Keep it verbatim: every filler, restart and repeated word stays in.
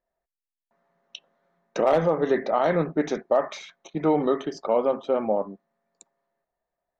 Driver willigt ein und bittet Budd, Kido möglichst grausam zu ermorden.